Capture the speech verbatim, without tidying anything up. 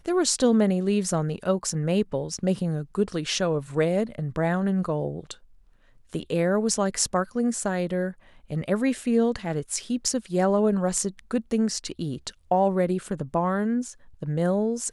There were still many leaves on the oaks and maples, making a goodly show of red and brown and gold. The air was like sparkling cider, and every field had its heaps of yellow and russet good things to eat, all ready for the barns, the mills,